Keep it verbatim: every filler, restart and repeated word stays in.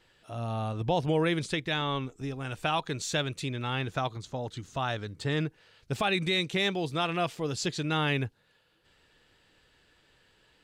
Uh, the Baltimore Ravens take down the Atlanta Falcons seventeen to nine. The Falcons fall to five and ten. The Fighting Dan Campbell's not enough for the six and nine